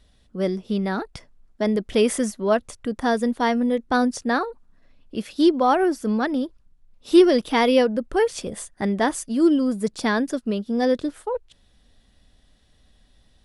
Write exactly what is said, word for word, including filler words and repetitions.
Will he not? When the place is worth two thousand five hundred pounds now? If he borrows the money, he will carry out the purchase, and thus you lose the chance of making a little fortune.